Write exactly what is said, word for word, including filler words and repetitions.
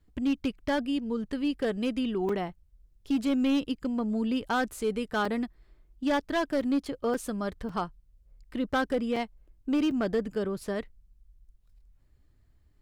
अपनी टिकटा गी मुलतवी करने दी लोड़ ऐ की जे में इक ममूली हादसे दे कारण यात्रा करने च असमर्थ हा। कृपा करियै मेरी मदद करो, सर।